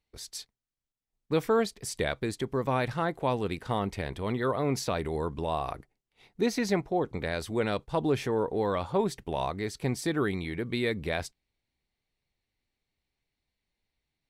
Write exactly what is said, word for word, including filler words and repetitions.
posts. The first step is to provide high-quality content on your own site or blog. This is important as when a publisher or a host blog is considering you to be a guest